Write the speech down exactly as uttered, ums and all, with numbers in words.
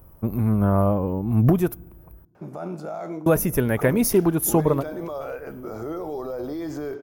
будет согласительная комиссия будет собрана.